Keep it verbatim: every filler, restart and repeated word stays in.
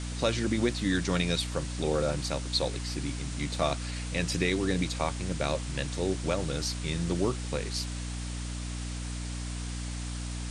Pleasure to be with you. You're joining us from Florida. I'm south of Salt Lake City in Utah. And today we're going to be talking about mental wellness in the workplace.